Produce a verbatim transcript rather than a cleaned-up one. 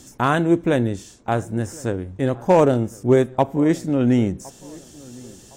and replenish as necessary in accordance with operational needs.